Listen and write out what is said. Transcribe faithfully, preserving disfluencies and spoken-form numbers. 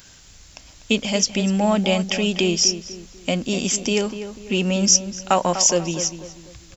It has been more than three days, and it still remains out of service.